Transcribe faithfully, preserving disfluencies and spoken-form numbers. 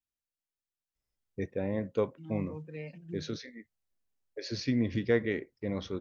Está en el top No uno. puedo creer. Eso, signi- eso significa que, que nosotros